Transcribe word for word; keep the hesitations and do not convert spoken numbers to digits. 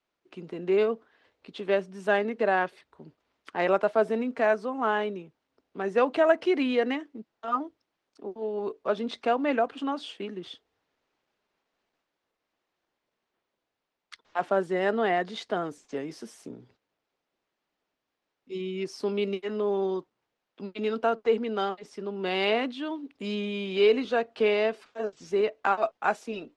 que entendeu? Que tivesse design gráfico. Aí ela está fazendo em casa online. Mas é o que ela queria, né? Então, o, a gente quer o melhor para os nossos filhos. Está fazendo é a distância, isso sim. Isso, o menino o menino está terminando o ensino médio e ele já quer fazer, a- assim,